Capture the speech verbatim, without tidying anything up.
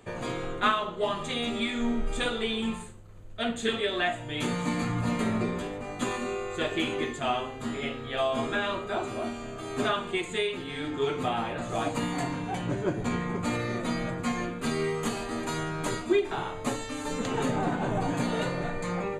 I wanted you to leave until you left me. So keep your tongue in your mouth, that's right. And I'm kissing you goodbye, that's right. We have.